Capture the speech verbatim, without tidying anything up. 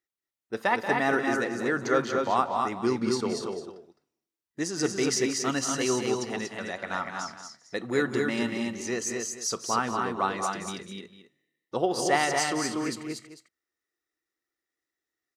The fact of the matter is that where drugs are bought, they will be sold. This is a basic, unassailable tenet of economics, that where demand exists, supply will rise to meet it. The whole sad, sordid history